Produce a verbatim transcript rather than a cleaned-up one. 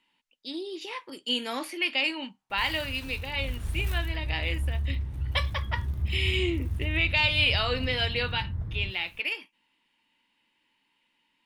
Y ya, pues, y no se le cae un palo y me cae encima de la cabeza. Se me cae, hoy me dolió más que la cresta.